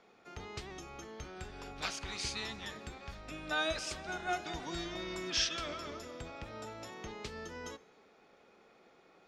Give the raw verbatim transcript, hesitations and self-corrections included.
Воскресенье на эстраду вышел,